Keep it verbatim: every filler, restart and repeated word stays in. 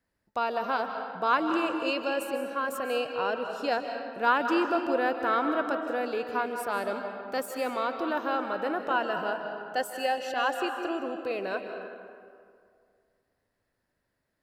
पालः बाल्ये एव सिंहासने आरुह्य राजीबपुर ताम्रपत्र लेखानुसारं तस्य मातुलः मदनपालः तस्य शासितृरूपेण